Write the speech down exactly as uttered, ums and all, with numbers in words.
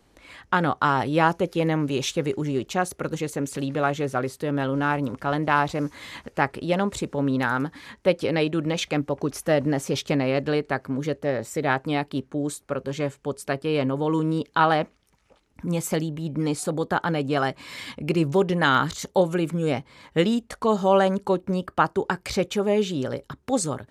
Ano, a já teď jenom ještě využiju čas, protože jsem slíbila, že zalistujeme lunárním kalendářem, tak jenom připomínám, teď nejdu dneškem, pokud jste dnes ještě nejedli, tak můžete si dát nějaký půst, protože v podstatě je novoluní, ale mně se líbí dny sobota a neděle, kdy vodnář ovlivňuje lýtko, holeň, kotník, patu a křečové žíly. A pozor,